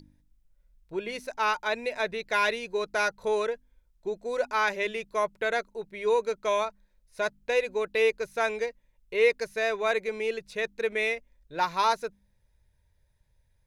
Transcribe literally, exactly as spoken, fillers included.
Police आ अन्य अधिकारी गोताखोर, कुकुर आ हेलीकॉप्टरक उपयोग कऽ सत्तरि गोटेक सङ्ग एक सय वर्ग मील क्षेत्रमे ल्हास तलाश कऽ रहल छथि।